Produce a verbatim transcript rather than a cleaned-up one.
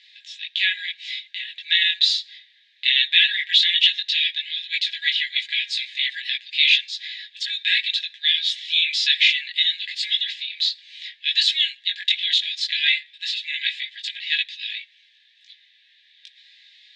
It's the camera and maps and battery percentage at the top, and all the way to the right here we've got some favorite applications. Let's go back into the browse theme section and look at some other themes. Uh, this one in particular is called Sky. This is one of my favorites. I'm going to hit apply.